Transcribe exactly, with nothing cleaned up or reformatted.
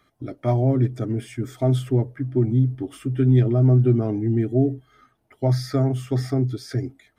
La parole est à Monsieur François Pupponi, pour soutenir l'amendement numéro trois cent soixante-cinq.